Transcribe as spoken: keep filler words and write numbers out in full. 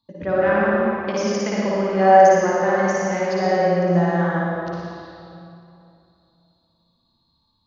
El programa existen comunidades de bacanes en la isla de Mindanao.